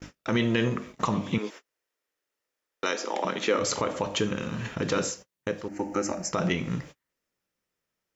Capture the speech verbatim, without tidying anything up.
I mean, then coming, like, oh, actually I was quite fortunate. I just had to focus on studying.